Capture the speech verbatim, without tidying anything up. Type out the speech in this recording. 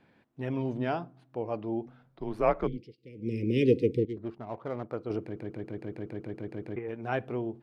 Nemluvňa z pohľadu toho základu, čo štát má mať, a to je protizdušná ochrana, pretože pri, pri, pri, pri, pri, pri, pri, pri, pri, pri, pri, je najprv